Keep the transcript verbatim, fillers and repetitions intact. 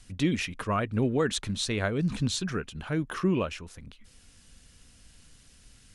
"You do," she cried. "No words can say how inconsiderate and how cruel I shall think you."